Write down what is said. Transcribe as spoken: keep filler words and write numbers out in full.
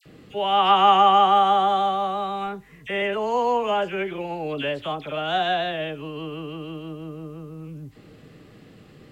Toi et l'orage gronde sans trêve.